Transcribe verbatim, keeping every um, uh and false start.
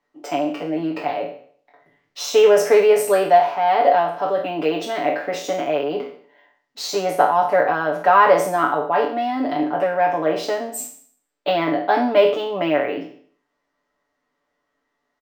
tank in the U K. She was previously the head of public engagement at Christian Aid. She is the author of God Is Not a White Man and Other Revelations and Unmaking Mary.